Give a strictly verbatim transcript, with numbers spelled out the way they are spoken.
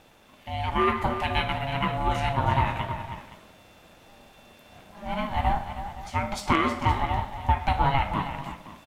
ഒരു ചുണ്ട് സ്റ്റാൻഡ് ഒരു തൊട്ട് പോലെ ഉണ്ടാകും.